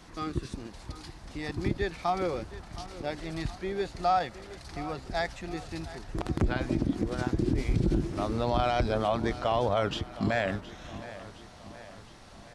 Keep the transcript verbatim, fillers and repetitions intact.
consciousness. He admitted, however, that in his previous life he was actually sinful. Nanda Maharaj and all the cowherds meant